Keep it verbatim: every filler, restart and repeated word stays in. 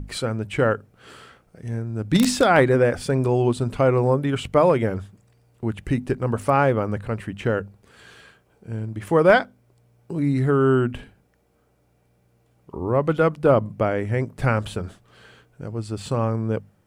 on the chart. And the B-side of that single was entitled Under Your Spell Again, which peaked at number five on the country chart. And before that, we heard Rub-a-Dub-Dub by Hank Thompson. That was a song that